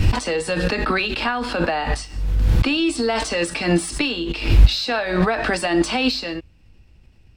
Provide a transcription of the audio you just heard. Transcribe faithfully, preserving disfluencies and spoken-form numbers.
letters of the Greek alphabet. These letters can speak, show representation,